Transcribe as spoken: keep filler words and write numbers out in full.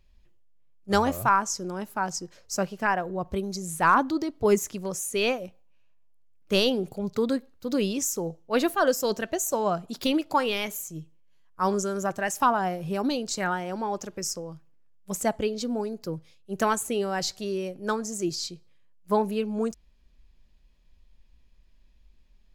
Não uhum. é fácil, não é fácil. Só que, cara, o aprendizado depois que você tem com tudo, tudo isso... Hoje eu falo, eu sou outra pessoa. E quem me conhece há uns anos atrás fala, é, realmente, ela é uma outra pessoa. Você aprende muito. Então, assim, eu acho que não desiste. Vão vir muito...